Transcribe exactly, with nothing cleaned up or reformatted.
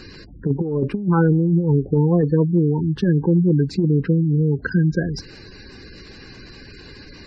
不过，中华人民共和国外交部网站公布的记录中没有刊载